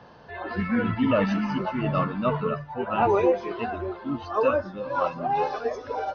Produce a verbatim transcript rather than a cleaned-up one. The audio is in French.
Le village est situé dans le nord de la province, près de Klosterboeren.